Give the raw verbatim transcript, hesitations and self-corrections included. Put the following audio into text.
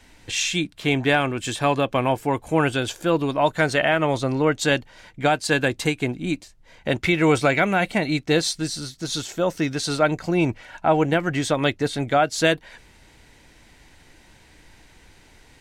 A sheet came down, which is held up on all four corners and is filled with all kinds of animals. And the Lord said, God said, I take and eat. And Peter was like, I'm not, I can't eat this. This is, this is filthy. This is unclean. I would never do something like this. And God said,